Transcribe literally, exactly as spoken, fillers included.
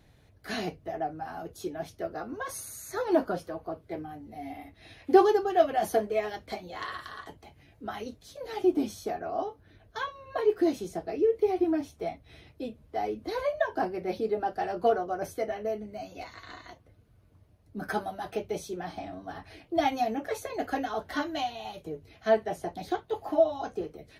帰ったらまあうちの人が真っ青な顔して怒ってまんね。どこでブラブラ遊んでやがったんやーって。まあいきなりでっしゃろ。あんまり悔しいさか言うてやりまして。一体誰のおかげで昼間からゴロゴロしてられるねんやーって。向こうも負けてしまへんわ。何を抜かしたいのこのおかめって言って。腹立つさかにひょっとこうって言って。